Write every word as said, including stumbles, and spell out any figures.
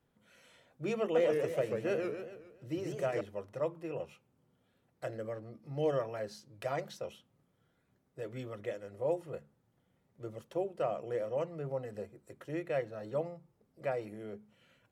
We were later to find out these guys were drug dealers, and they were more or less gangsters that we were getting involved with. We were told that later on by one of the, the crew guys, a young guy who